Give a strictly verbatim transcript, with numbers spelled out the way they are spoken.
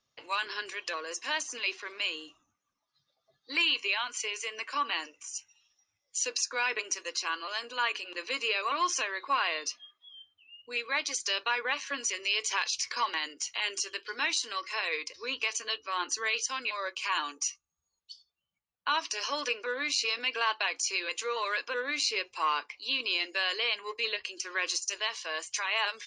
one hundred dollars personally from me. Leave the answers in the comments. Subscribing to the channel and liking the video are also required. We register by reference in the attached comment. Enter the promotional code. We get an advance rate on your account. After holding Borussia Mönchengladbach to a draw at Borussia Park, Union Berlin will be looking to register their first triumph